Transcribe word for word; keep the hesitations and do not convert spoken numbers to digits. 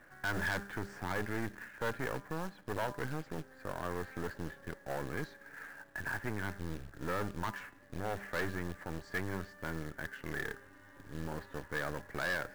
and had to sight read thirty operas without rehearsal, so I was listening to all this, and I think I've learned much more phrasing from singers than actually most of the other players.